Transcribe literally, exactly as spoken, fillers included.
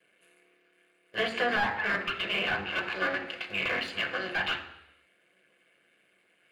This does not prove to be unfulfilled meters. It was about